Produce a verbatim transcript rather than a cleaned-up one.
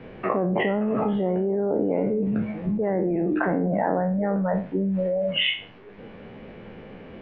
Kwabyon Jayiro yari yarirukanye abanyamadini benshi